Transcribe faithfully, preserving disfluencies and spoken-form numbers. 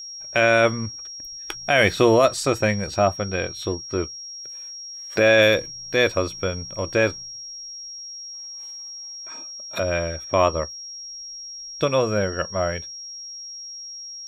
Um. Anyway, so that's the thing that's happened. There. So the dead dead husband or dead uh father. Don't know they got married.